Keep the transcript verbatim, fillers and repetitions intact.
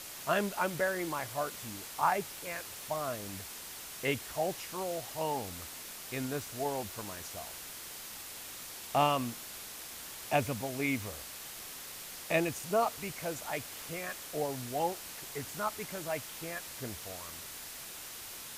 I'm, I'm bearing my heart to you. I can't find a cultural home in this world for myself um, as a believer. And it's not because I can't or won't, it's not because I can't conform.